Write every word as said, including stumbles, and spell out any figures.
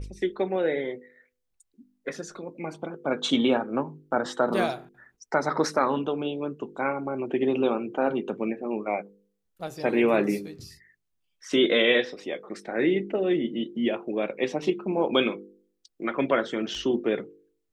así como de, ese es como más para, para chilear, ¿no? Para estar, Ya, estás acostado un domingo en tu cama, no te quieres levantar y te pones a jugar hacia el Stardew Nintendo Valley. Switch. Sí, eso, sí, acostadito y, y, y a jugar. Es así como, bueno, una comparación súper